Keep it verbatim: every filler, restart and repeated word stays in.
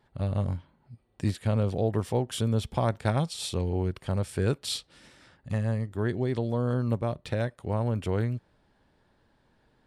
uh, these kind of older folks in this podcast, so it kind of fits. And a great way to learn about tech while enjoying